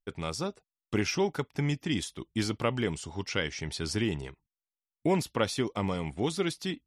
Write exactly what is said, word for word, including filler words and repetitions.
лет назад пришел к оптометристу из-за проблем с ухудшающимся зрением. Он спросил о моем возрасте